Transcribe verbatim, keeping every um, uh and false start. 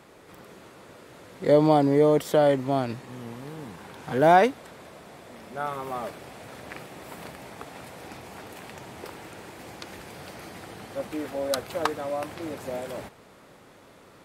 Yeah, man, we outside, man. Mm-hmm. A lie? Nah, man. The people are traveling in one place, I know.